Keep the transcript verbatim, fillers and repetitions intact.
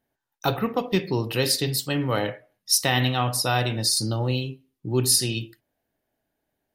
A group of people dressed in swimwear standing outside in a snowy, woodsy